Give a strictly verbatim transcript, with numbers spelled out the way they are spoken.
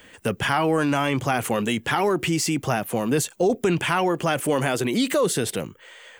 The Power nine platform, the Power P C platform, this open Power platform has an ecosystem